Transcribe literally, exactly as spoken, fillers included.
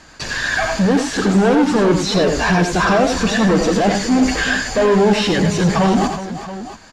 This Rutherford ship has the highest percentage of ethnic Belarusians in Poland.